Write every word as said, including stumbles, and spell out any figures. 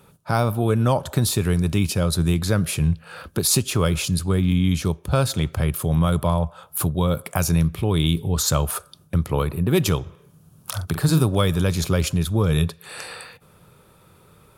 However, we're not considering the details of the exemption, but situations where you use your personally paid for mobile for work as an employee or self-employed individual. Because of the way the legislation is worded,